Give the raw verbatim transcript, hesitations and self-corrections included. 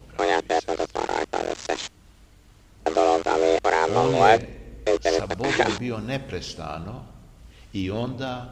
Olyan percet van rajta az összes a dolog, ami korábban volt. Sa Bog je bio neprestano i onda